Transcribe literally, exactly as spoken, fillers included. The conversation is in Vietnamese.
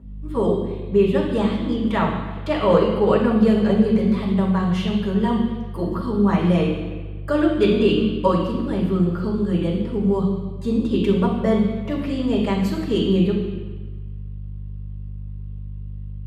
Vụ bị rớt giá nghiêm trọng, trái ổi của nông dân ở nhiều tỉnh thành đồng bằng sông Cửu Long cũng không ngoại lệ. Có lúc đỉnh điểm, ổi chín ngoài vườn không người đến thu mua, chính thị trường bấp bênh trong khi ngày càng xuất hiện nhiều giống